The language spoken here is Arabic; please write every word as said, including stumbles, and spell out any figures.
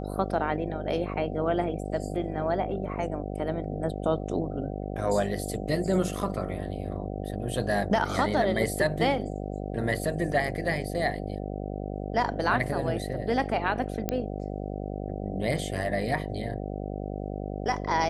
خطر علينا ولا اي حاجة، ولا هيستبدلنا ولا اي حاجة من الكلام اللي الناس بتقعد تقوله ده. هو الاستبدال ده مش خطر يعني، هو مش ده لا يعني خطر لما يستبدل الاستبدال. لما يستبدل ده كده هيساعد يعني. لا معنى بالعكس، كده هو انه بيساعد. يستبدلك هيقعدك في البيت. ماشي هيريحني يعني. لا